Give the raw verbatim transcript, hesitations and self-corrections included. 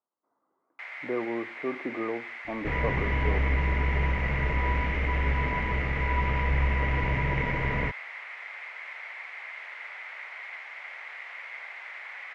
There were thirty girls on the soccer field.